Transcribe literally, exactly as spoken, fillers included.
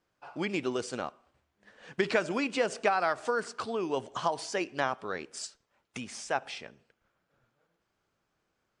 we need to listen up. Because we just got our first clue of how Satan operates. Deception.